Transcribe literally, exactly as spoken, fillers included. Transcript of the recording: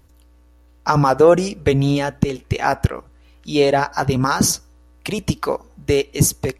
Amadori venía del teatro y era además crítico de espectáculos.